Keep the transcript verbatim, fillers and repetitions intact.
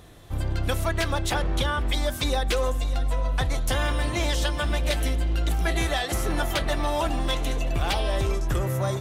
No for them a chat can't pay for your dough. A determination when me get it. If me did I listen, no for them I wouldn't make it. Alright, tough, why